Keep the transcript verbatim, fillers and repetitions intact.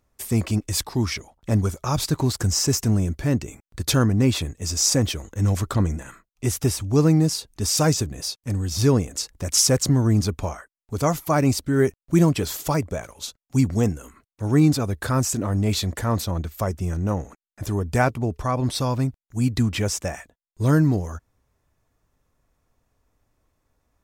thinking is crucial, and with obstacles consistently impending, determination is essential in overcoming them. It's this willingness, decisiveness, and resilience that sets Marines apart. With our fighting spirit, we don't just fight battles, we win them. Marines are the constant our nation counts on to fight the unknown, and through adaptable problem solving, we do just that. Learn more.